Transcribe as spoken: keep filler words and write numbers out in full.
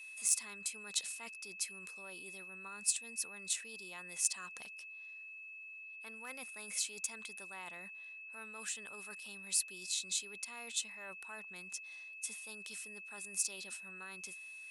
this time too much affected to employ either remonstrance or entreaty on this topic. And when at length she attempted the latter, her emotion overcame her speech, and she retired to her apartment to think, if in the present state of her mind to